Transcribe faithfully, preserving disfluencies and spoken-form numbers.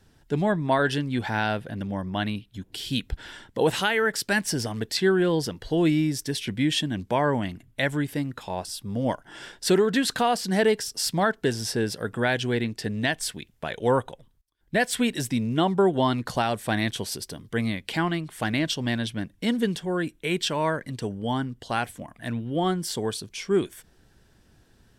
the more margin you have and the more money you keep. But with higher expenses on materials, employees, distribution, and borrowing, everything costs more. So to reduce costs and headaches, smart businesses are graduating to NetSuite by Oracle. NetSuite is the number one cloud financial system, bringing accounting, financial management, inventory, H R into one platform and one source of truth.